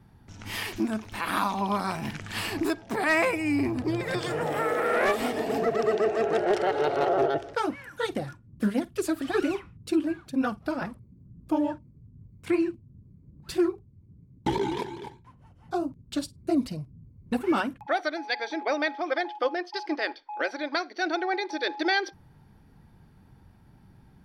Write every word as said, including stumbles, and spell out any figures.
The power, the pain. Oh, hi there. The reactor's overloading. Too late to not die. Four, three, two. Oh, just venting. Never mind. President's negligent, well-meant, full event, foments discontent. Resident malcontent underwent incident. Demands...